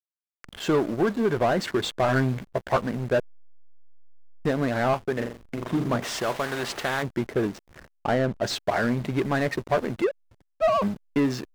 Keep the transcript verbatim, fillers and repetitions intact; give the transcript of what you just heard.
So words of advice for aspiring apartment investors. Generally, I often include myself under this tag because I am aspiring to get my next apartment deal. Um, is